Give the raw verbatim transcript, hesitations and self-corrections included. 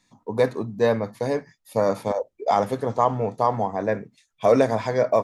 وجت قدامك، فاهم؟ ف... ف على فكره طعمه طعمه عالمي. هقول لك على حاجه